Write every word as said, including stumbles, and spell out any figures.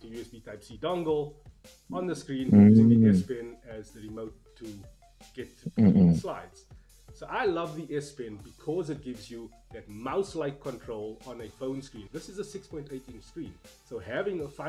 the U S B Type-C dongle on the screen, mm-hmm. using the S Pen as the remote to get to mm-hmm. slides. So I love the S Pen because it gives you that mouse-like control on a phone screen. This is a six point eight inch screen, so having a five